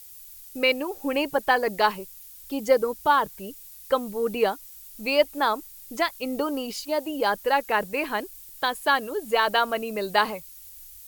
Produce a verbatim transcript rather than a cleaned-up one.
ਮੈਨੂੰ ਹੁਣੇ ਪਤਾ ਲੱਗਾ ਹੈ ਕੀ ਜਦੋਂ ਭਾਰਤੀ ਕੰਬੋਡੀਆ, ਵੀਅਤਨਾਮ ਜਾਂ ਇੰਡੋਨੇਸ਼ੀਆ ਦੀ ਯਾਤਰਾ ਕਰਦੇ ਹਨ ਤਾਂ ਸਾਨੂੰ ਜ਼ਿਆਦਾ ਮਨੀ ਮਿਲਦਾ ਹੈ।